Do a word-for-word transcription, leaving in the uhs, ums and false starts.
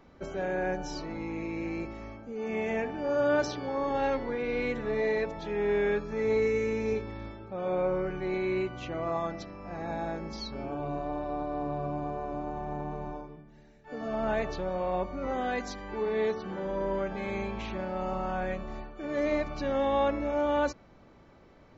And see, hear us while we live to thee, holy chant and song. Light of lights with morning shine, lift on us